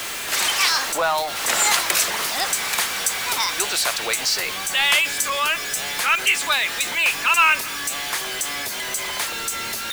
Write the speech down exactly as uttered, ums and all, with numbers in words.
Well, you'll just have to wait and see. Hey, Storm, come this way with me. Come on.